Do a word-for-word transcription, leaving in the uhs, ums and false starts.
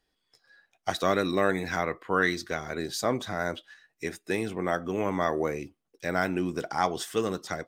I started learning how to praise God. And sometimes if things were not going my way and I knew that I was feeling a type